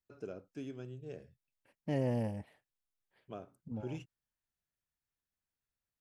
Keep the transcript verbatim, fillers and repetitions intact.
だったらあっという間にね、ええ、まあ、振りも